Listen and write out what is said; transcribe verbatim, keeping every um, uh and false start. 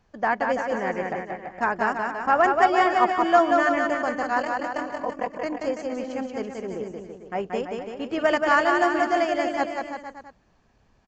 దాటవేస్తున్నాడట. కాగా పవన్ కళ్యాణ్ అప్పుల్లో ఉన్నానంటూ కొంతకాలం క్రితం ఓ ప్రకటన చేసిన విషయం తెలిసింది. అయితే ఇటీవల కాలంలో విడుదలైన